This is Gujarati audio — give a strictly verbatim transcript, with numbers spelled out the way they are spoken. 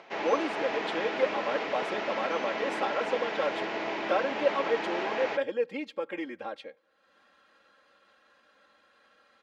પોલીસ કહે છે કે અમારી પાસે તમારા માટે સારા સમાચાર છે, કારણ કે અમે ચોરોને પહેલેથી જ પકડી લીધા છે.